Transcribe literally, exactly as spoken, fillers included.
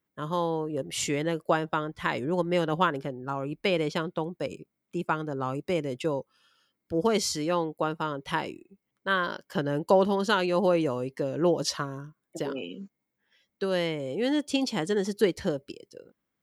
然后有学那个官方泰语，如果没有的话，你可能老一辈的像东北地方的老一辈的就不会使用官方的泰语，那可能沟通上又会有一个落差这样。对，对，因为那听起来真的是最特别的。